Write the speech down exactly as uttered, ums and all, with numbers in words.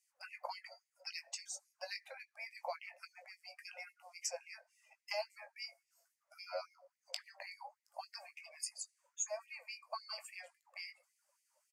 a recording, the lectures. The lecture will be recorded uh, maybe a week earlier, two weeks earlier, and will be uh, given to you on the weekly basis. So every week on my Facebook page,